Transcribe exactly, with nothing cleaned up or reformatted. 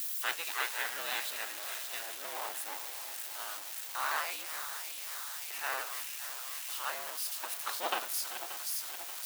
I think I, I really actually have more, and I will also, um, I have piles of clothes